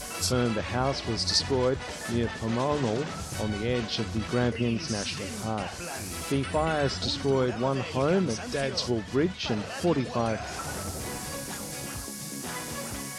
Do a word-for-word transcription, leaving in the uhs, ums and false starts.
Soon the house was destroyed near Pomonal on the edge of the Grampians National Park. The fires destroyed one home at Dadsville Bridge and forty-five